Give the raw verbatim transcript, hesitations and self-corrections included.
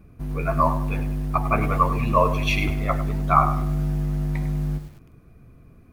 quella notte apparivano illogici e avventati.